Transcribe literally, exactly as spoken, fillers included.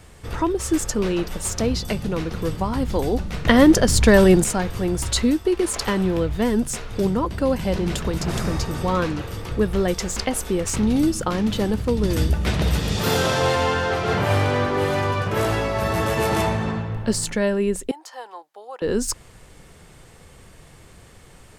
promises to lead a state economic revival, and Australian cycling's two biggest annual events will not go ahead in twenty twenty-one. With the latest S B S News, I'm Jennifer Liu. Australia's internal borders